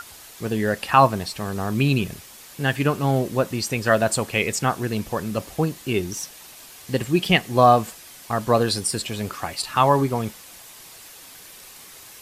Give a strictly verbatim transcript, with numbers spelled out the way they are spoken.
whether you're a Calvinist or an Arminian. Now, if you don't know what these things are, that's okay. It's not really important. The point is that if we can't love our brothers and sisters in Christ, how are we going